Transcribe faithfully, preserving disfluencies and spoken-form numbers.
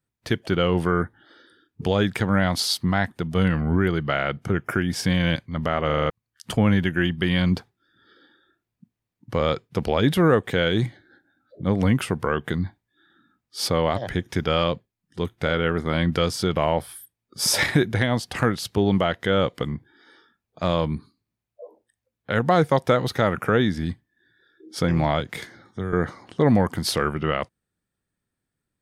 tipped it over. Blade come around, smacked the boom really bad, put a crease in it and about a twenty degree bend. But the blades were okay. No links were broken. So I picked it up, looked at everything, dusted it off, set it down, started spooling back up. And um, everybody thought that was kind of crazy. Seemed like they're a little more conservative out